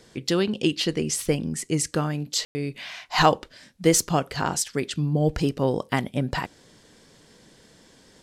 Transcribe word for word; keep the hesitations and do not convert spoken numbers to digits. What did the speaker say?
Doing each of these things is going to help this podcast reach more people and impact.